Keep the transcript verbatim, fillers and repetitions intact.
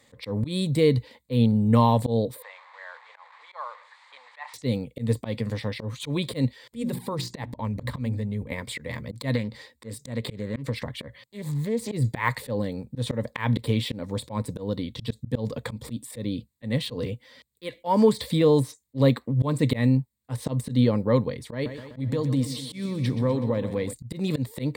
We did a novel thing where, you know, we are investing in this bike infrastructure so we can be the first step on becoming the new Amsterdam and getting this dedicated infrastructure. If this is backfilling the sort of abdication of responsibility to just build a complete city initially, it almost feels like, once again, a subsidy on roadways, right? right? We build these huge road right-of-ways, didn't even think